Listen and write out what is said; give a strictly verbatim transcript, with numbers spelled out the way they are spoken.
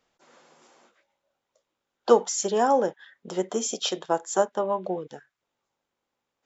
топ сериалы две тысячи двадцатого года